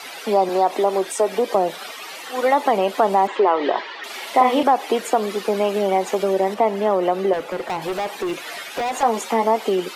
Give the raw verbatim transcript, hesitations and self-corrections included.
यांनी आपलं मुत्सद्दीपण पूर्णपणे पणास लावलं. काही बाबतीत समजुतीने घेण्याचं धोरण त्यांनी अवलंबलं तर काही बाबतीत त्या संस्थानातील